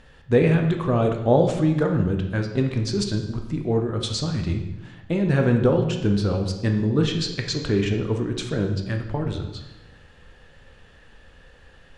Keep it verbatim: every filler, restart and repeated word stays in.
They have decried all free government as inconsistent with the order of society, and have indulged themselves in malicious exultation over its friends and partisans.